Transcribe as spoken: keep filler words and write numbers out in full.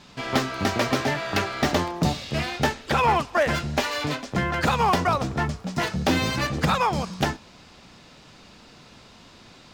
Come on, Fred. Come on, brother. Come on.